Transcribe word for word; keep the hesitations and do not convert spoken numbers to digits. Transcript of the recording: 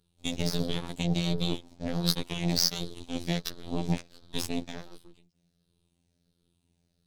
It is American debut. There was a kind of safety victory movement. This ain't